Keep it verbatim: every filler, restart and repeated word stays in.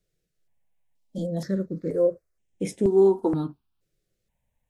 y no se recuperó. Estuvo como